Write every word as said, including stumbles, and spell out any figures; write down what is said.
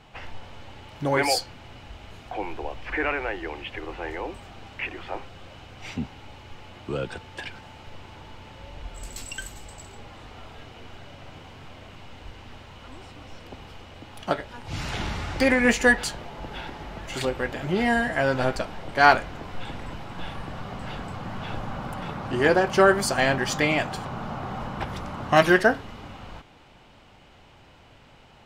ノイズ。今度はつけられないようにしてくださいよ、キリオさん。分かってる。Okay. Theater district, which is like right down here, and then the hotel. Got it. You hear that, Jarvis? I understand. On to your turn.